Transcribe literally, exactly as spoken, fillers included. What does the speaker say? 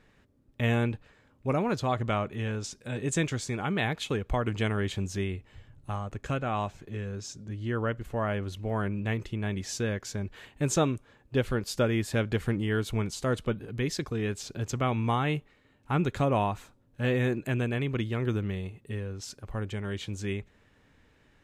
And what I want to talk about is, uh, it's interesting, I'm actually a part of Generation Z. Uh, the cutoff is the year right before I was born, nineteen ninety-six, and, and some different studies have different years when it starts, but basically it's it's about my, I'm the cutoff, and, and then anybody younger than me is a part of Generation Z.